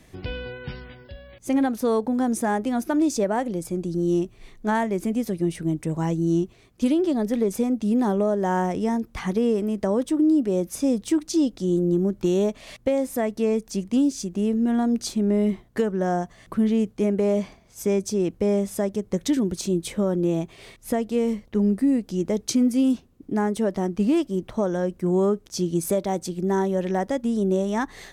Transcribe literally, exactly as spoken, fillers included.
생각남서 공감사 띵어 삼리 셰바기 레센디니 nga lesendi so yong shungen zhuwa yin diring ge nganzu lesendi na lo la yang thare ni daw jugni be che jugji gi ni mu de pe sa ge jigdin sidi melam chimu gebla kunri tembe se ji pe sa ge dekzhi rong bu chin cho ne sa ge donggu gi da chinjin 난초단 디게기 토러 교 지기 세다 지기나 여러라다 디네 야